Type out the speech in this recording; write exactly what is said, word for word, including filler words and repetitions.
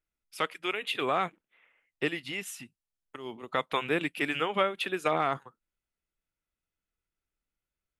Só que durante lá, ele disse pro, pro capitão dele que ele não vai utilizar a arma.